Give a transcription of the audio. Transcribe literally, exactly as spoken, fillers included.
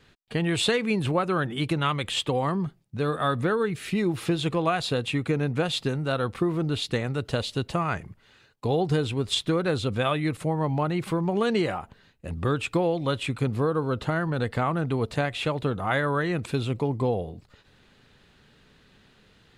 Can your savings weather an economic storm? There are very few physical assets you can invest in that are proven to stand the test of time. Gold has withstood as a valued form of money for millennia, and Birch Gold lets you convert a retirement account into a tax-sheltered I R A in physical gold.